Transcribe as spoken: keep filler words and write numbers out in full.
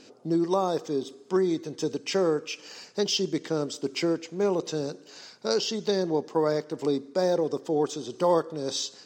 New life is breathed into the church, and she becomes the church militant. Uh, she then will proactively battle the forces of darkness